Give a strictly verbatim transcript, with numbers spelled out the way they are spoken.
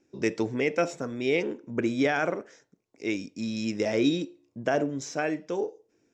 de tus metas también, brillar eh, y de ahí dar un salto